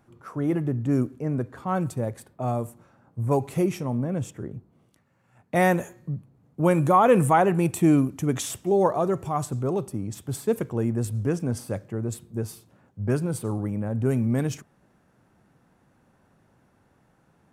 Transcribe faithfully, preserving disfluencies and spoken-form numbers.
created to do in the context of vocational ministry. And when God invited me to, to explore other possibilities, specifically this business sector, this, this business arena, doing ministry,